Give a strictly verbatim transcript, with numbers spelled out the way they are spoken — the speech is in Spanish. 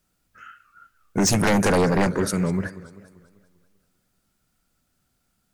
Simplemente la llamarían por su nombre.